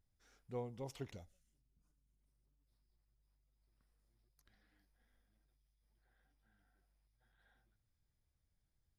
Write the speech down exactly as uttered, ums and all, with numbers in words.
dans, dans ce truc-là.